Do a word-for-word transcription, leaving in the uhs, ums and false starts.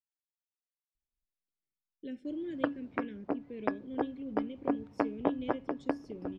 La formula dei campionati, però, non include né promozioni né retrocessioni.